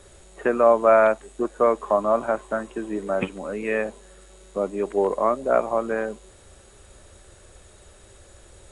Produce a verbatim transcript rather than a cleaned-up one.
تلاوت دو تا کانال هستن که زیر مجموعه رادیو قرآن در حال